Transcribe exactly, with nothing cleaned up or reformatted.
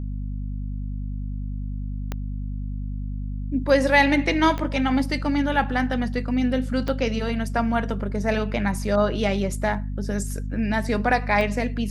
Pues realmente no, porque no me estoy comiendo la planta, me estoy comiendo el fruto que dio y no está muerto porque es algo que nació y ahí está. O sea, es- nació para caerse al piso.